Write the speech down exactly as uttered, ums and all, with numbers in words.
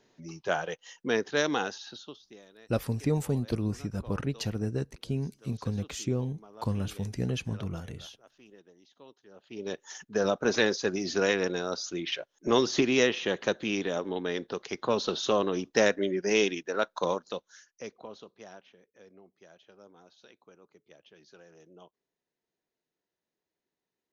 La función fue introducida por Richard Dedekind en conexión con las funciones modulares. Della presenza di Israele nella striscia. Non si riesce a capire al momento che cosa sono i termini veri dell'accordo e cosa piace e non piace ad Hamas e quello che piace a Israele no.